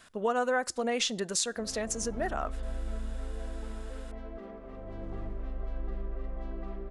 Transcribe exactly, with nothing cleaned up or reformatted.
But what other explanation did the circumstances admit of?